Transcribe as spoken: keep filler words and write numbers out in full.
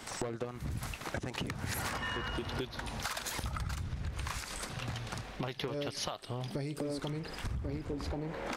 Well done. Thank you. Good, good, good. Might you have just sat, huh? Vehicle is coming. Vehicle is coming.